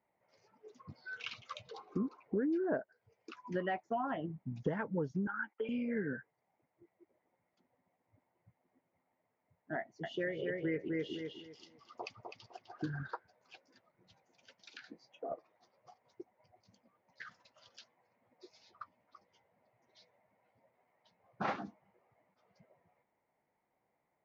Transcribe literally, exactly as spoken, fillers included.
Where are you at? The next line. That was not there. All right, so Sherry, Sherry, Sherry, Sherry, Sherry, Sherry, Sherry. Let's try.